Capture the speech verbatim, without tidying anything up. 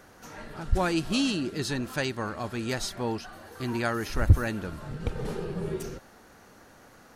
Why he is in favour of a yes vote in the Irish referendum.